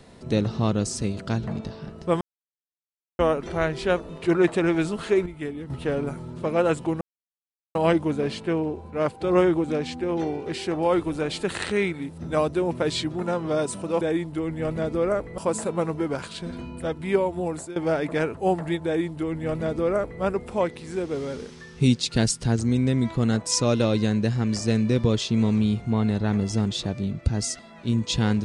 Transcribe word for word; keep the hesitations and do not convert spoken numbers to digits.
دلها را صیقل می‌دهد. و من پنج شب جلوی تلویزیون خیلی گریه می‌کردم، فقط از گناه‌های گذشته و رفتارهای گذشته و اشتباههای گذشته خیلی نادم و پشیمونم و از خدا در این دنیا ندارم. خواستم منو ببخشه و بیامرزه و اگر عمری در این دنیا ندارم منو پاکیزه ببره. هیچ کس تضمین نمی کند سال آینده هم زنده باشیم و میهمان رمضان شویم. پس این چند